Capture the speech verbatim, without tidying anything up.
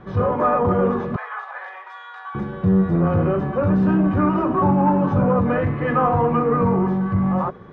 So my world's not a person to the fools who are making all the rules.